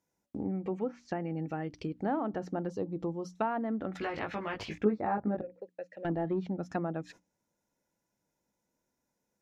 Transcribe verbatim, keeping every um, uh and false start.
ein Bewusstsein in den Wald geht, ne? Und dass man das irgendwie bewusst wahrnimmt und vielleicht einfach mal tief durchatmet und guckt, was kann man da riechen, was kann man da